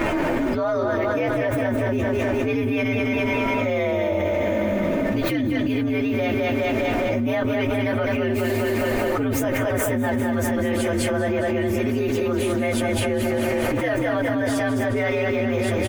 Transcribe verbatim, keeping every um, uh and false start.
Bütün birimleriyle nihayetine bakıyoruz. Kurumsal klasların artırmasına çalışmalar yapıyoruz. Yeni bir ekip oluşturmaya çalışıyoruz. Bir tarafta vatandaşlarımıza bir araya gelmeye çalışıyoruz.